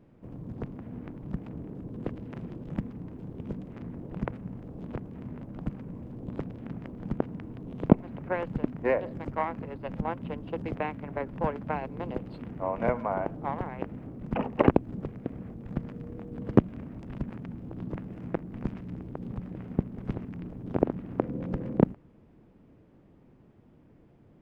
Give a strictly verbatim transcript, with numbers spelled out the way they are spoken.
Mister President, yes. Miss McCarthy is at lunch and should be back in about forty-five minutes. Oh, never mind. All right.